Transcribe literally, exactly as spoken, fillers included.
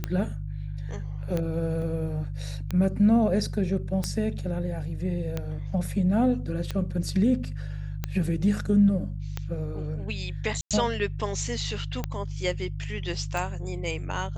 là. Mmh. Euh, Maintenant, est-ce que je pensais qu'elle allait arriver euh, en finale de la Champions League? Je vais dire que non. Euh, Oui, personne non. ne le pensait, surtout quand il y avait plus de stars, ni Neymar,